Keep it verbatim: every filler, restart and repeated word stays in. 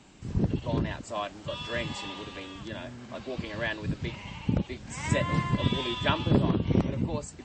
gone outside and got drenched, and it would have been, you know, like walking around with a big, big set of, of woolly jumpers on. But of course, if